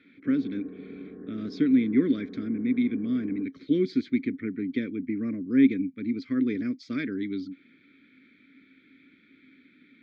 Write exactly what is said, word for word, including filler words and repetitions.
president, uh, certainly in your lifetime and maybe even mine. I mean, the closest we could probably get would be Ronald Reagan, but he was hardly an outsider. He was